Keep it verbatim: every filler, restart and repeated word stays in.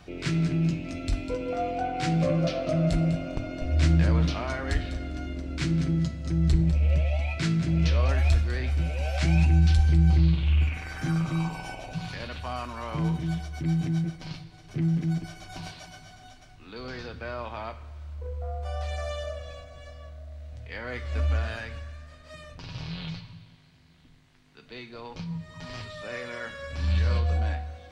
There was Irish, George the Greek, Hennepin Rose, Louis the Bellhop, Eric the Bag, the Beagle, the Sailor, Joe the Mac.